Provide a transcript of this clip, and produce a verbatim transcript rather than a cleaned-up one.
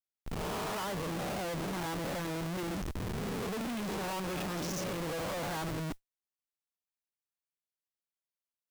rising the economic needs, looking into longer-term sustainable programming